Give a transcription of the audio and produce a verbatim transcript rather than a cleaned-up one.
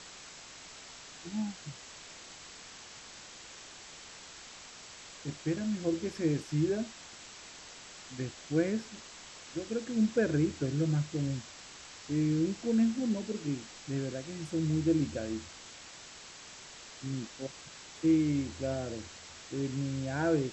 Mm, Espera mejor que se decida. Después, yo creo que un perrito es lo más común. Eh, un conejo no, porque de verdad que sí son muy delicaditos. Ni co- Sí, claro. Eh, ni aves.